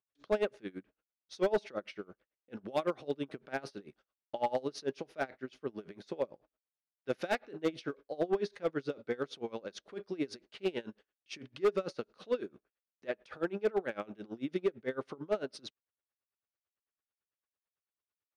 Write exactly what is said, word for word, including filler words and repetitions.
plant food, soil structure, and water holding capacity, all essential factors for living soil. The fact that nature always covers up bare soil as quickly as it can should give us a clue that turning it around and leaving it bare for months is